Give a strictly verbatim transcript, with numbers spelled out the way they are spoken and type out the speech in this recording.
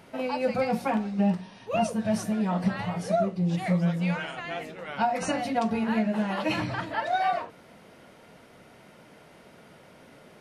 You, you bring a friend, uh, that's the best thing y'all could possibly do for me. Uh, except, you know, being here tonight.